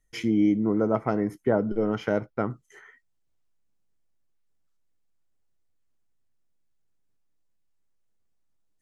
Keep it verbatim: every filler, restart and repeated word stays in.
nulla da fare in spiaggia una certa.